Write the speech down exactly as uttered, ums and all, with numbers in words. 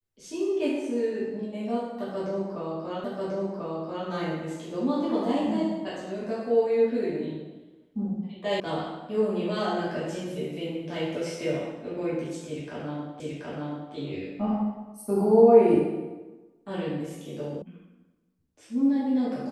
新月に願ったかどうかわからないんですけど、ま、でも大体、うん。なんか自分がこういう風にうん。なりたいたようには、なんか人生全体としては動いてきてるかなてるかなっていうあ、すごい。あるんですけど、そんなになんか